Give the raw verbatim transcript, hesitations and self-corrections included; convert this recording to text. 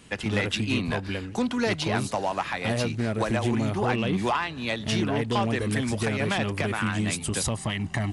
اللاجئين. كنت لاجئا طوال حياتي ولا أريد أن يعاني الجيل القادم في المخيمات كما عانيت.